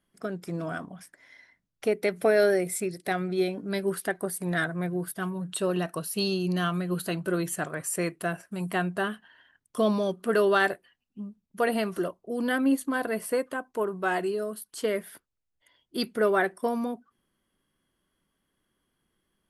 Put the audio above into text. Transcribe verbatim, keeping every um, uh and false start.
Continuamos. ¿Qué te puedo decir también? Me gusta cocinar, me gusta mucho la cocina, me gusta improvisar recetas, me encanta como probar, mm, por ejemplo, una misma receta por varios chefs y probar cómo